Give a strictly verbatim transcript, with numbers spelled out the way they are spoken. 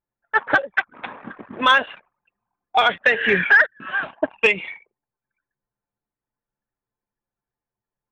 Mas, all right, thank you. Let's see.